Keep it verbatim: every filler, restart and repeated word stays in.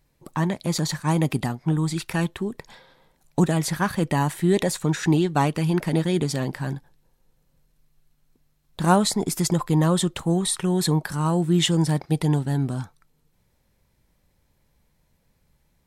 Ob Anna es aus reiner Gedankenlosigkeit tut oder als Rache dafür, dass von Schnee weiterhin keine Rede sein kann. Draußen ist es noch genauso trostlos und grau wie schon seit Mitte November.